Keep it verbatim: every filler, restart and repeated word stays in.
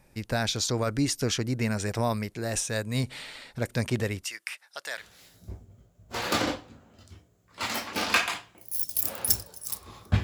Szóval biztos, hogy idén azért van mit leszedni. Rögtön kiderítjük a terv.